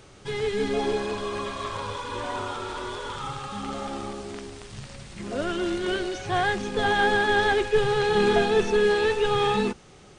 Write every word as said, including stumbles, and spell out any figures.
Gönlüm seste, gözüm yol.